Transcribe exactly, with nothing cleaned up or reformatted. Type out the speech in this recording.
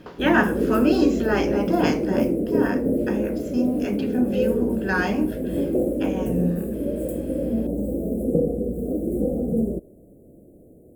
Yeah, for me it's like like that. Like yeah, I have seen a different view of life, and